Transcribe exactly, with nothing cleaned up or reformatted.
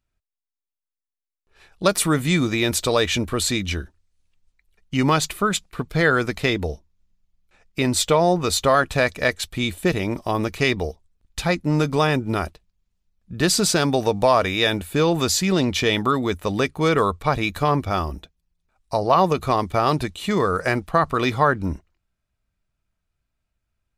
Let's review the installation procedure. You must first prepare the cable. Install the StarTech X P fitting on the cable. Tighten the gland nut. Disassemble the body and fill the sealing chamber with the liquid or putty compound. Allow the compound to cure and properly harden.